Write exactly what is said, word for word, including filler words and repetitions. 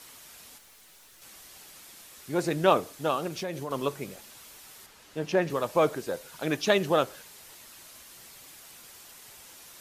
You guys say, no, no, I'm going to change what I'm looking at. I'm going to change what I focus at. I'm going to change what I'm...